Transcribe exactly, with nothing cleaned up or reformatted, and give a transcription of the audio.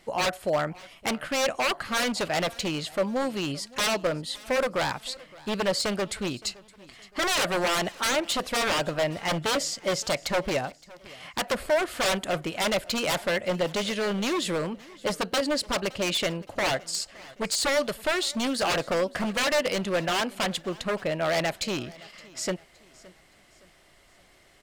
art form and create all kinds of N F Ts for movies, albums, photographs, even a single tweet. Hello everyone, I'm Chitra Raghavan and this is Techtopia. At the forefront of the N F T effort in the digital newsroom is the business publication Quartz, which sold the first news article converted into a non-fungible token or N F T. Since